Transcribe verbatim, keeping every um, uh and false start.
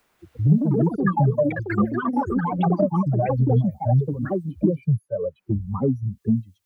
A quantidade de mais, mais entende de